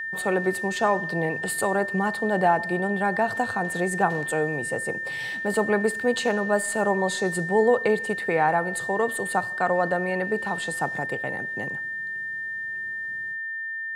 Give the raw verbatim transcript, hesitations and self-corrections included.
მცველებიც მუშაობდნენ, სწორედ მათ უნდა დაადგინონ, რა გახდა ხანძრის გამოწვევის მიზეზი. მეზობლების თქმით, შენობას, რომელშიც ბოლო ერთი თვეა არავინ ცხოვრობს, უსახლკარო ადამიანები თავშესაფრად იყენებდნენ.